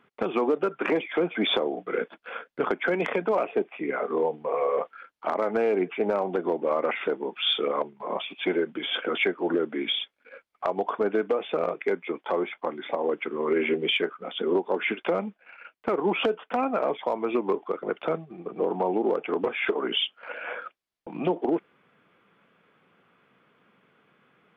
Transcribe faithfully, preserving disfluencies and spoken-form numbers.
და ზოგადად დღეს ჩვენს ვისაუბრეთ. ეხლა ჩვენი ხედვა ასეთია, რომ არანაირი წინააღმდეგობა არ არსებობს ამ ასოცირების ხელშეკრულების ამოქმედებასა, კერძოდ თავისუფალი სავაჭრო რეჟიმის შექმნას ევროკავშირთან და რუსეთთან, სხვა მეზობელ ქვეყნებთან ნორმალურ ვაჭრობას შორის. Ну,